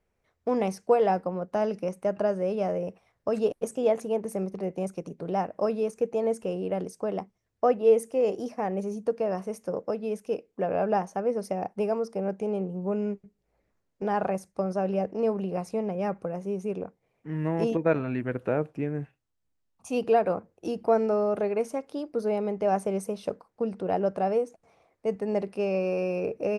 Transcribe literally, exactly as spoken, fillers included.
una escuela como tal que esté atrás de ella de, oye, es que ya el siguiente semestre te tienes que titular, oye, es que tienes que ir a la escuela, oye, es que, hija, necesito que hagas esto, oye, es que, bla, bla, bla, ¿sabes? O sea, digamos que no tiene ninguna responsabilidad ni obligación allá, por así decirlo. No, Y toda la libertad tiene. sí, claro, y cuando regrese aquí, pues obviamente va a ser ese shock cultural otra vez de tener que